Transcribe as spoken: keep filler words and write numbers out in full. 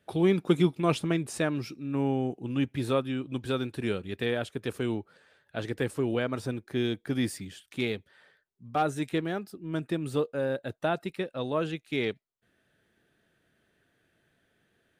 concluindo com aquilo que nós também dissemos no, no, episódio, no episódio anterior, e até acho que até foi o, acho que até foi o Emerson que, que disse isto, que é, basicamente, mantemos a, a, a tática, a lógica é